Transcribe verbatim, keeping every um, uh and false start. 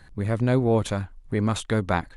We have no water. We must go back.